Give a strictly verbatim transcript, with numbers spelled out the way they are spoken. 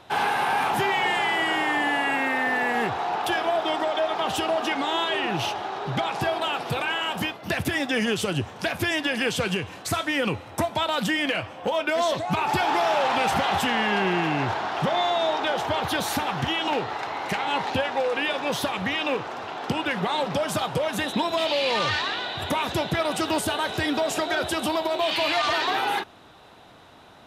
Tirou do goleiro, mas tirou demais. Bateu na trave. Defende, Richard. Defende, Richard. Sabino, com paradinha. Olhou, bateu, gol do Sport. Gol do Sport, Sabino. Categoria do Sabino. Tudo igual, dois a dois em Luvanor. Quarto pênalti do Ceará, que tem dois convertidos. O Luvanor correu pra baixo.